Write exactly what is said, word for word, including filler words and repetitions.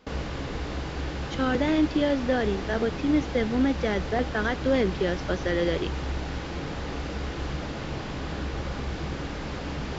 چهارده امتیاز داریم و با تیم سوم جدول فقط دو امتیاز فاصله داریم.